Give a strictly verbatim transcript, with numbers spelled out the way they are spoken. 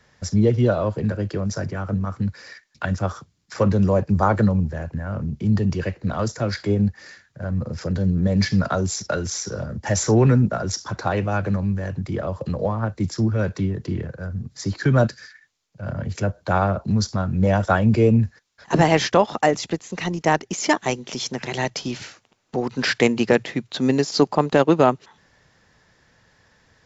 was wir hier auch in der Region seit Jahren machen, einfach von den Leuten wahrgenommen werden, ja, in den direkten Austausch gehen, ähm, von den Menschen als, als äh, Personen, als Partei wahrgenommen werden, die auch ein Ohr hat, die zuhört, die, die ähm, sich kümmert. Äh, ich glaube, da muss man mehr reingehen. Aber Herr Stoch als Spitzenkandidat ist ja eigentlich ein relativ bodenständiger Typ, zumindest so kommt er rüber.